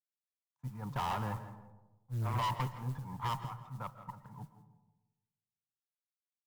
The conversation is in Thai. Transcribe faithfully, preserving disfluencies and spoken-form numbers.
สี่เหลี่ยมจ๋าเลยแล้วเราค่อยนึกถึงภาพที่แบบมันเป็นรูป